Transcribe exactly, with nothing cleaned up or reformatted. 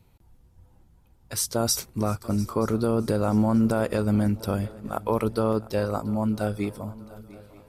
Estas la konkordo de la mondaj elementoj, la ordo de la monda vivo.